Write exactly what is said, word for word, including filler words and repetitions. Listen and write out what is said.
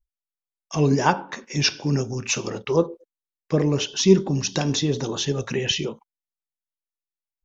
El llac és conegut sobretot per les circumstàncies de la seva creació.